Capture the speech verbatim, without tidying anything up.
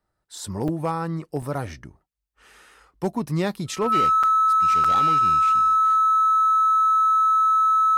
Smlouvání o vraždu. Pokud nějaký člověk, spíše zámožnější,